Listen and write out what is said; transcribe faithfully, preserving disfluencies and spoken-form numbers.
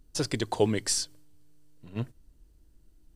Es gibt ja Comics. Mhm.